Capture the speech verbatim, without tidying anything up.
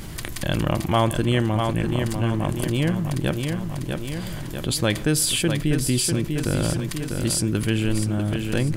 And Mountaineer, Mountaineer, Mountaineer, Mountaineer, yep, yep, yep. Just like this should be a decent, uh, decent division uh, thing.